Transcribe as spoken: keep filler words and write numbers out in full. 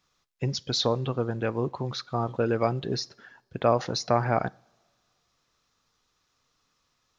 Insbesondere wenn der Wirkungsgrad relevant ist, bedarf es daher einer